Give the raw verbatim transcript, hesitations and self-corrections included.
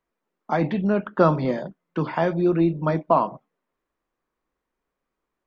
I did not come here to have you read my palm.